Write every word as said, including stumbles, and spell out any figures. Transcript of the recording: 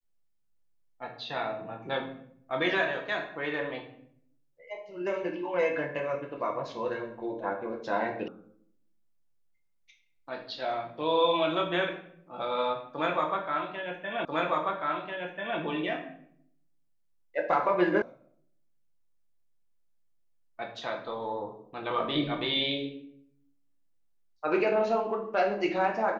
अच्छा, मतलब अभी जा रहे हो क्या थोड़ी देर में? यार थोड़ी देर में निकलूंगा, एक घंटे में। अभी तो पापा सो रहे हैं, उनको उठा के बस चाय पिला। अच्छा, तो मतलब यार अ, तुम्हारे पापा काम क्या करते हैं? मैं तुम्हारे पापा काम क्या करते हैं मैं भूल गया। यार पापा बिजनेस। अच्छा, तो मतलब अभी अभी अभी क्या, थोड़ा सा उनको पहले दिखाया था।